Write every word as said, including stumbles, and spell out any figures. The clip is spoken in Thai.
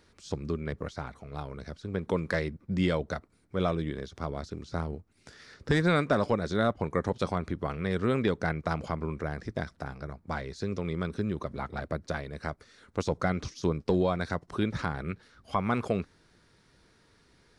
สมดุลในประสาทของเรานะครับซึ่งเป็นกลไกเดียวกับเวลาเราอยู่ในสภาวะซึมเศร้าทั้งนี้ทั้งนั้นแต่ละคนอาจจะได้รับผลกระทบจากความผิดหวังในเรื่องเดียวกันตามความรุนแรงที่แตกต่างกันออกไปซึ่งตรงนี้มันขึ้นอยู่กับหลากหลายปัจจัยนะครับประสบการณ์ส่วนตัวนะครับพื้นฐานความมั่นคง